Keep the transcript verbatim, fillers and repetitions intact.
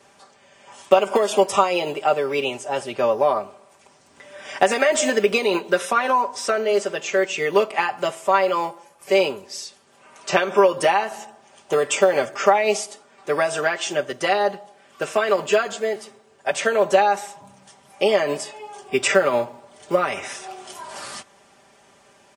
But of course, we'll tie in the other readings as we go along. As I mentioned at the beginning, the final Sundays of the church year look at the final things. Temporal death, the return of Christ, the resurrection of the dead, the final judgment, eternal death, and eternal life.